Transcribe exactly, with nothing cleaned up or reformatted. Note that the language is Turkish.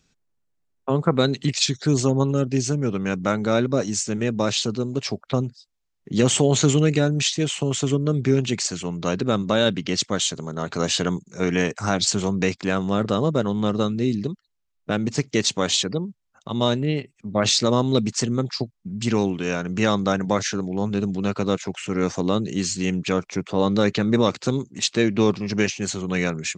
Kanka ben ilk çıktığı zamanlarda izlemiyordum ya. Ben galiba izlemeye başladığımda çoktan ya son sezona gelmişti ya son sezondan bir önceki sezondaydı. Ben bayağı bir geç başladım. Hani arkadaşlarım öyle her sezon bekleyen vardı ama ben onlardan değildim. Ben bir tık geç başladım. Ama hani başlamamla bitirmem çok bir oldu yani. Bir anda hani başladım. Ulan dedim bu ne kadar çok sürüyor falan. İzleyeyim, cart curt falan derken bir baktım işte dördüncü, beşinci sezona gelmişim.